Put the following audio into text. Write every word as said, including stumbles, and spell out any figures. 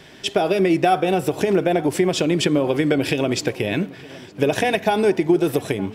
יש פערי מידע בין הזוכים לבין הגופים השונים שמעורבים במחיר למשתכן, ולכן הקמנו את איגוד הזוכים.